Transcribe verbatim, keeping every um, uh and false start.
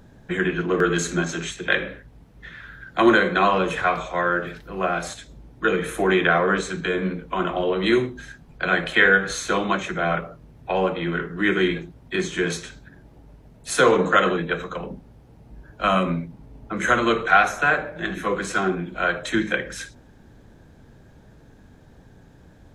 I'm here to deliver this message today. I want to acknowledge how hard the last really forty-eight hours have been on all of you, and I care so much about all of you. It really is just so incredibly difficult. Um, I'm trying to look past that and focus on uh, two things.